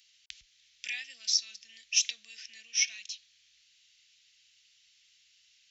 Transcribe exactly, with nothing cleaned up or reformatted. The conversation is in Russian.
Правила созданы, чтобы их нарушать.